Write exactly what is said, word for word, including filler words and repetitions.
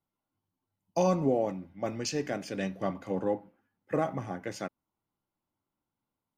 อ้อนวอนมันไม่ใช่การแสดงความเคารพพระมหากษัตริย์